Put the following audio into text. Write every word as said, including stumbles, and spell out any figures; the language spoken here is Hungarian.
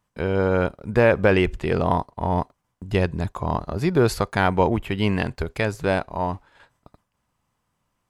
de beléptél a, a gyednek a, az időszakába, úgyhogy innentől kezdve a